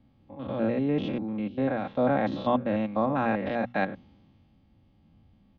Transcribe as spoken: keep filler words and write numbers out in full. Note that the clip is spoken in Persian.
مطالعه چگونگی رفتار اجسام به‌هنگام حرکت